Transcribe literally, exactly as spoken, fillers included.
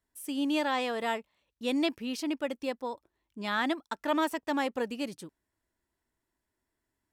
Senior ആയ ഒരാൾ എന്നെ ഭീഷണിപ്പെടുത്തിയപ്പോ ഞാനും അക്രമാസക്തമായി പ്രതികരിച്ചു.